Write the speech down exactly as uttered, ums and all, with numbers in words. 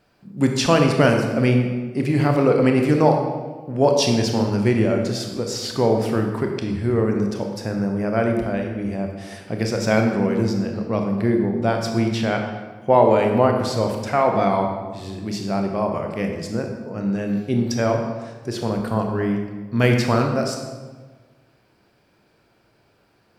with Chinese brands, I mean, if you have a look, I mean, if you're not watching this one on the video, just let's scroll through quickly who are in the top ten. Then we have Alipay, we have, I guess that's Android, isn't it, rather than Google. That's WeChat, Huawei, Microsoft, Taobao, which is, which is Alibaba again, isn't it? And then Intel, this one I can't read, Meituan, that's